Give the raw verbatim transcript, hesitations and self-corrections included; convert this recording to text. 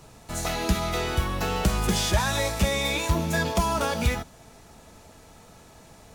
För kärlek